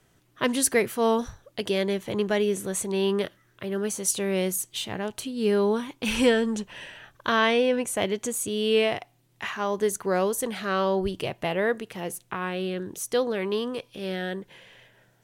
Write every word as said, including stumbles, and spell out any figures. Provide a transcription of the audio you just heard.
I'm just grateful. Again, if anybody is listening, I know my sister is. Shout out to you. And I am excited to see how this grows and how we get better, because I am still learning, and